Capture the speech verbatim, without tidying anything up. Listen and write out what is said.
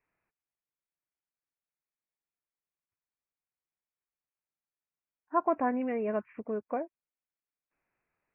하고 다니면 얘가 죽을걸?